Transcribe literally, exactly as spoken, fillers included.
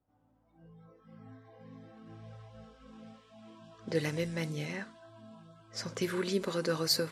De la même manière, sentez-vous libre de recevoir